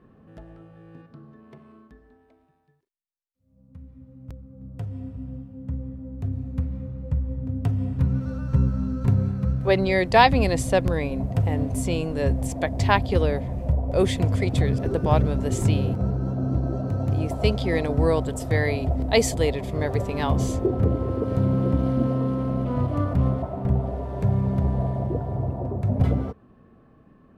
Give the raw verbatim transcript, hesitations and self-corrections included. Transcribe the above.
When you're diving in a submarine and seeing the spectacular ocean creatures at the bottom of the sea, you think you're in a world that's very isolated from everything else.